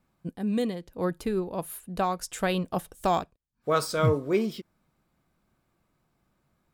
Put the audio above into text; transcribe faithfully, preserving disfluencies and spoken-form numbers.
a minute or two of Dog's train of thought. Well, so we